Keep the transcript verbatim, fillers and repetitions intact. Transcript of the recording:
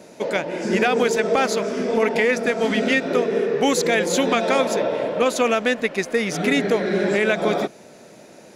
Y damos ese paso porque este movimiento busca el summa causa, no solamente que esté inscrito en la Constitución.